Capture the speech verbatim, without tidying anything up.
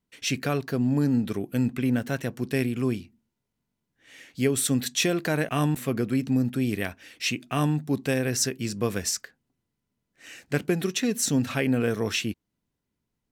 și calcă mândru în plinătatea puterii Lui. Eu sunt Cel care am făgăduit mântuirea și am putere să izbăvesc. Dar pentru ce îți sunt hainele roșii